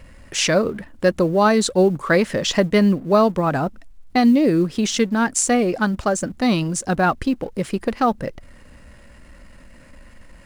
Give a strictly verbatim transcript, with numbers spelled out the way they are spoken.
showed that the wise old crayfish had been well brought up and knew he should not say unpleasant things about people if he could help it.